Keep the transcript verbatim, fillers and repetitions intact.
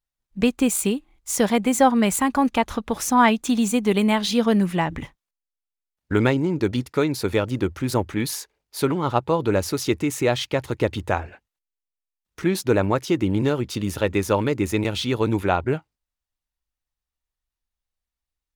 B T C, serait désormais cinquante-quatre pour cent à utiliser de l'énergie renouvelable. Le mining de Bitcoin se verdit de plus en plus, selon un rapport de la société C H quatre Capital. Plus de la moitié des mineurs utiliseraient désormais des énergies renouvelables.